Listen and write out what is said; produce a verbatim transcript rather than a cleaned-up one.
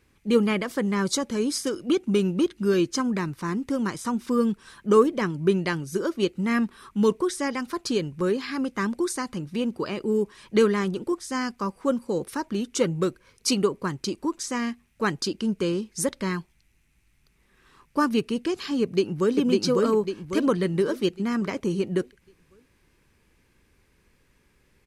Điều này đã phần nào cho thấy sự biết mình biết người trong đàm phán thương mại song phương, đối đẳng bình đẳng giữa Việt Nam, một quốc gia đang phát triển với hai mươi tám quốc gia thành viên của e u, đều là những quốc gia có khuôn khổ pháp lý chuẩn mực, trình độ quản trị quốc gia, quản trị kinh tế rất cao. Qua việc ký kết hai hiệp định với Liên minh châu Âu, thêm một lần nữa Việt Nam đã thể hiện được